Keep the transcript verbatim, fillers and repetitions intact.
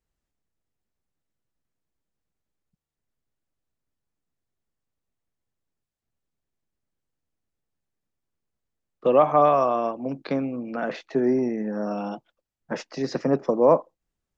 صراحة ممكن اشتري اشتري سفينة فضاء،